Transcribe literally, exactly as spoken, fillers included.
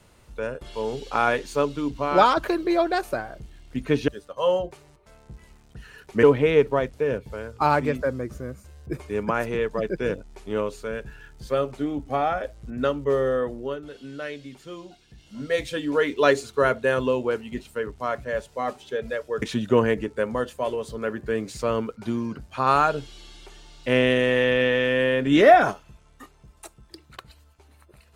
That boom. All right, some dude pod. Why I couldn't be on that side? Because you're the home. Your head right there, fam. Uh, I guess that makes sense. In my head right there. You know what I'm saying? Some Dude Pod, number one ninety-two. Make sure you rate, like, subscribe, download wherever you get your favorite podcast, Barbers Chat Network. Make sure you go ahead and get that merch. Follow us on everything, Some Dude Pod. And yeah.